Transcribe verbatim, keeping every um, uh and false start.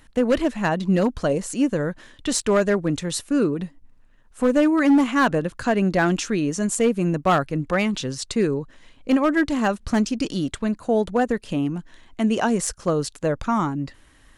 They would have had no place, either, to store their winter's food, for they were in the habit of cutting down trees and saving the bark and branches, too, in order to have plenty to eat when cold weather came and the ice closed their pond.